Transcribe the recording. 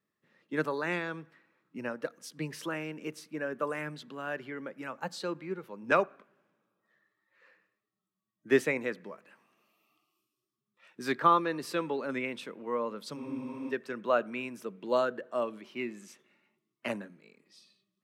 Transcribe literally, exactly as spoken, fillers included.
You know, the lamb, you know, being slain, it's, you know, the lamb's blood. He, you know, that's so beautiful. Nope. This ain't his blood. This is a common symbol in the ancient world of someone dipped in blood means the blood of his enemies.